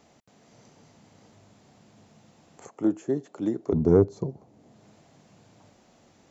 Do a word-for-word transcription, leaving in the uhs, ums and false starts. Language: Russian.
включить клипы децл